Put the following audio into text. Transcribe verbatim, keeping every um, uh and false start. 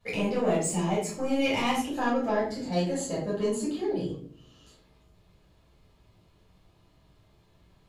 and the websites when it asked if I would like to take a step up in security.